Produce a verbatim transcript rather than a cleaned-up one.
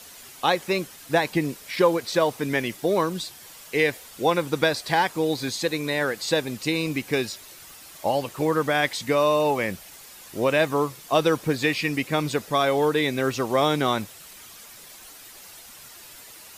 I think that can show itself in many forms. If one of the best tackles is sitting there at seventeen because all the quarterbacks go and whatever other position becomes a priority and there's a run on